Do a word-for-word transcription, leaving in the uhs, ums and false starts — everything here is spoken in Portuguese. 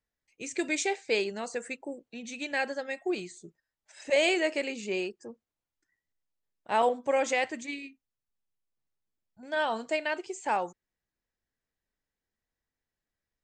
Isso que o bicho é feio. Nossa, eu fico indignada também com isso. Feio daquele jeito. Há um projeto de. Não, não tem nada que salve.